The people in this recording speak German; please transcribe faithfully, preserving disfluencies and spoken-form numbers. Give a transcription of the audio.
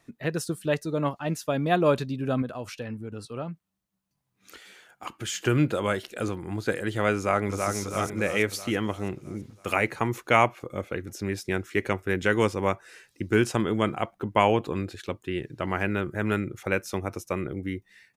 hättest du vielleicht sogar noch ein, zwei mehr Leute, die du damit aufstellen würdest, oder? Ach, bestimmt, aber ich, also man muss ja ehrlicherweise sagen, dass sagen, es sagen, in der sagen, A F C sagen, einfach einen Dreikampf gab. Vielleicht wird es im nächsten Jahr ein Vierkampf mit den Jaguars, aber die Bills haben irgendwann abgebaut und ich glaube, die Damar Hamlin-Verletzung hat es dann irgendwie